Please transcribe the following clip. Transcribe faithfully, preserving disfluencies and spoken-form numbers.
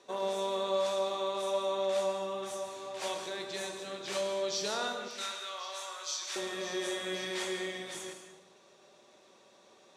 آخه که تو جوشن نداشتی